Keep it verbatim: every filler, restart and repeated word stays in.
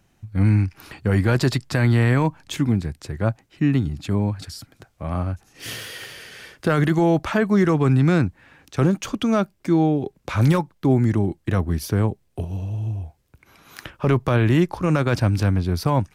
음, 여기가 제 직장이에요. 출근 자체가 힐링이죠. 하셨습니다. 와. 자, 그리고 팔구일오 번님은 저는 초등학교 방역도우미로 일하고 있어요. 오. 하루빨리 코로나가 잠잠해져서